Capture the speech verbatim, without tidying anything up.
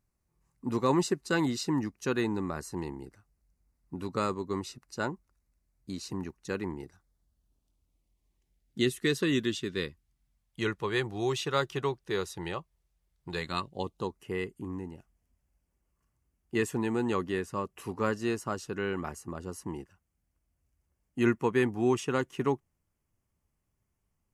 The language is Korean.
누가복음 십 장 이십육 절에 있는 말씀입니다. 누가복음 십 장 이십육 절입니다. 예수께서 이르시되 율법에 무엇이라 기록되었으며 내가 어떻게 읽느냐. 예수님은 여기에서 두 가지의 사실을 말씀하셨습니다. 율법에 무엇이라 기록